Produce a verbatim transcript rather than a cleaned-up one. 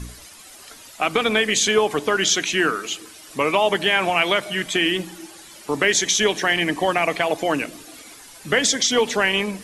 I've been a Navy SEAL for thirty-six years, but it all began when I left U T for basic SEAL training in Coronado, California. Basic SEAL training